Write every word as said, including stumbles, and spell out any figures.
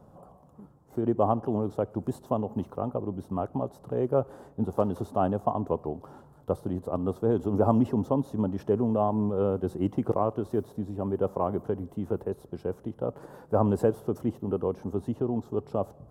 für die Behandlung und gesagt, du bist zwar noch nicht krank, aber du bist Merkmalsträger, insofern ist es deine Verantwortung, dass du dich jetzt anders verhältst. Und wir haben nicht umsonst, ich meine, die Stellungnahmen äh, des Ethikrates jetzt, die sich ja mit der Frage prädiktiver Tests beschäftigt hat. Wir haben eine Selbstverpflichtung der deutschen Versicherungswirtschaft